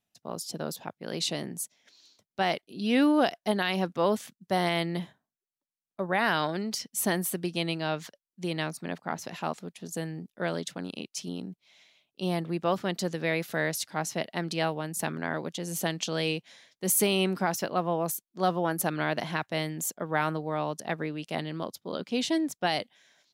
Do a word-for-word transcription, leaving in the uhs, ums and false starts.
as to those populations. But you and I have both been around since the beginning of the announcement of CrossFit Health, which was in early twenty eighteen. And we both went to the very first CrossFit M D L one seminar, which is essentially the same CrossFit level level one seminar that happens around the world every weekend in multiple locations, but